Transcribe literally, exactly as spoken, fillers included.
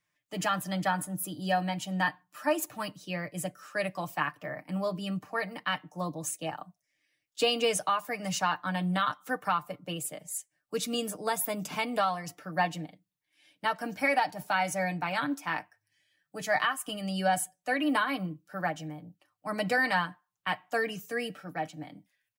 The Johnson and Johnson C E O mentioned that price point here is a critical factor and will be important at global scale. J and J is offering the shot on a not-for-profit basis, which means less than ten dollars per regimen. Now compare that to Pfizer and BioNTech, which are asking in the U S thirty-nine dollars per regimen, or Moderna at thirty-three dollars per regimen.